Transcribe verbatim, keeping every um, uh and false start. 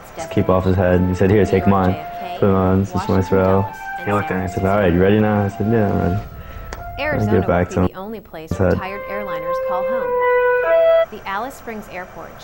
Just keep off his head. He said, here, take mine. Put it on. This is my throw. He looked at me and said, all right, you ready now? I said, yeah, I'm ready. Arizona get back will be to the only place where retired airliners call home. The Alice Springs Airport